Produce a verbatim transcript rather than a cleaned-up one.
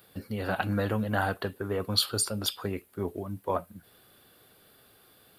Ihre Anmeldung innerhalb der Bewerbungsfrist an das Projektbüro in Bonn.